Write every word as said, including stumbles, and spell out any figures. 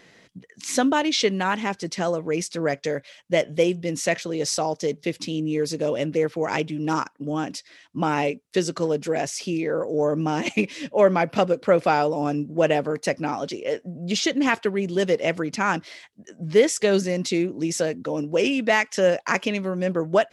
Somebody should not have to tell a race director that they've been sexually assaulted fifteen years ago, and therefore I do not want my physical address here or my or my public profile on whatever technology. You shouldn't have to relive it every time. This goes into Lisa going way back to, I can't even remember what